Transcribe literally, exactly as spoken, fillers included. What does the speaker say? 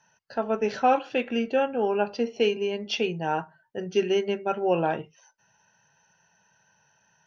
Cafodd ei chorff ei gludo yn ôl at ei theulu yn Tsieina yn dilyn ei marwolaeth.